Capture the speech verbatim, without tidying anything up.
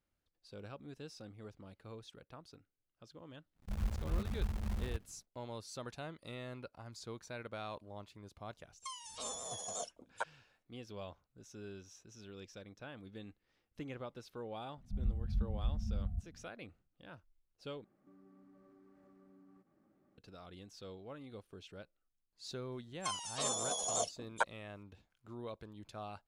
So to help me with this, I'm here with my co-host, Rhett Thompson. How's it going, man? It's going really good. It's almost summertime, and I'm so excited about launching this podcast. Me as well. This is this is a really exciting time. We've been thinking about this for a while. It's been in the works for a while, so it's exciting. Yeah. So to the audience. So why don't you go first, Rhett? So yeah, I am Rhett Thompson and grew up in Utah.